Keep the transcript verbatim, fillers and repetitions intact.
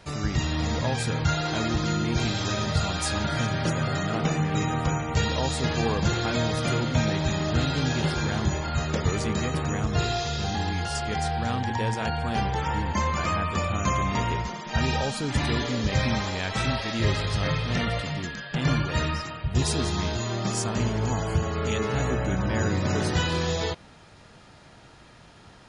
three. And also, I will be making rants on some things that are not creative. And also horrible, I will still be making Brendan Gets Grounded, Rosie Gets Grounded, and Luis Gets Grounded as I plan to do when I have the time to make it. I will also still be making reaction videos as I plan to do. Anyways, this is me, signing off, and have a good Merry Christmas.